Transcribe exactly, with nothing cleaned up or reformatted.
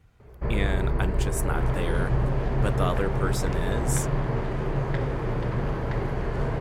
and I'm just not there, but the other person is.